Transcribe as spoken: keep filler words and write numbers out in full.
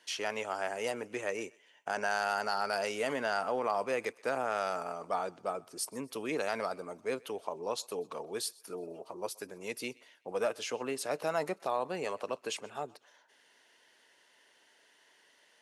مش يعني ه- هيعمل بيها ايه؟ انا انا على ايامي، انا اول عربيه جبتها بعد بعد سنين طويله، يعني بعد ما كبرت وخلصت واتجوزت وخلصت دنيتي وبدات شغلي، ساعتها انا جبت عربيه، ما طلبتش من حد.